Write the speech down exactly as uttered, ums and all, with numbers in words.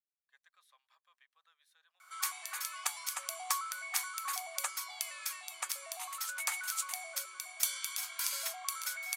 କେତେକ ସମ୍ଭାବ୍ୟ ବିପଦ ବିଷୟରେ ମୁଁ